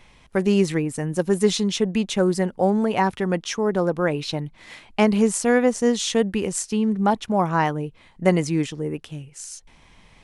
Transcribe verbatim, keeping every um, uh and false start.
For these reasons, a physician should be chosen only after mature deliberation, and his services should be esteemed much more highly than is usually the case.